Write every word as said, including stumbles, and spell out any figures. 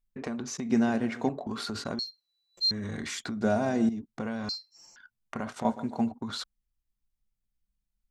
Pretendo seguir na área de concurso, sabe. Eh, estudar e ir pra pra foco em concurso.